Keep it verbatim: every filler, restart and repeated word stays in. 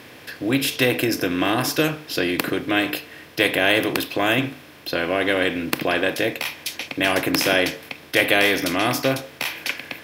which deck is the master, so you could make deck A if it was playing. So if I go ahead and play that deck, now I can say deck A is the master.